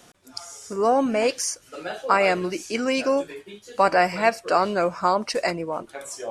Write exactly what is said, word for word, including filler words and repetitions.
The law makes I am illegal, but I have done no harm to anyone.